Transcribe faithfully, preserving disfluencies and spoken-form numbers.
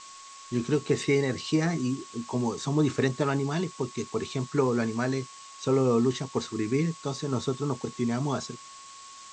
Yo creo que sí hay energía y como somos diferentes a los animales, porque por ejemplo los animales solo luchan por sobrevivir, entonces nosotros nos cuestionamos hacer